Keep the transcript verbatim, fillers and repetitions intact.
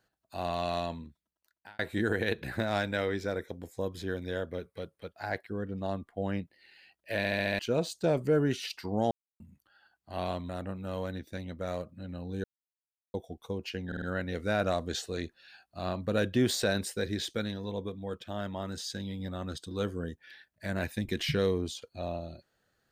Um, accurate. I know he's had a couple flubs here and there, but but but accurate and on point, and just uh, very strong. Um, I don't know anything about you know Leo local coaching or, or any of that, obviously, um, but I do sense that he's spending a little bit more time on his singing and on his delivery, and I think it shows. Uh,